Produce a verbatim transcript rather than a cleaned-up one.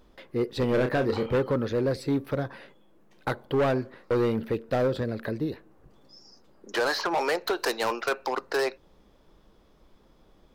Eh, señor alcalde, ¿se puede conocer la cifra actual de infectados en la alcaldía? Yo en este momento tenía un reporte de